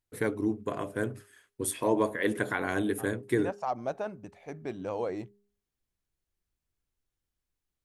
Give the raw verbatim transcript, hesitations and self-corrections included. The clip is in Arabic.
فيها جروب بقى، فاهم؟ واصحابك، عيلتك على الاقل، فاهم في كده. ناس عامة بتحب اللي هو ايه،